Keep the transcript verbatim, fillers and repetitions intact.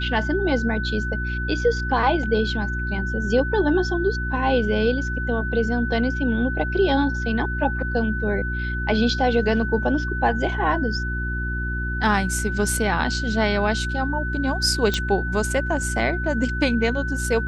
continuar sendo o mesmo artista. E se os pais deixam as crianças? E o problema são dos pais, é eles que estão apresentando esse mundo pra criança e não o próprio cantor. A gente tá jogando culpa nos culpados errados. Ai, se você acha, já eu acho que é uma opinião sua. Tipo, você tá certa dependendo do seu